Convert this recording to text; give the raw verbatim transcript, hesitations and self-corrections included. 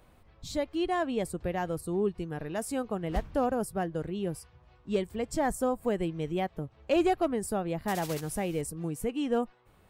Shakira había superado su última relación con el actor Osvaldo Ríos, y el flechazo fue de inmediato. Ella comenzó a viajar a Buenos Aires muy seguido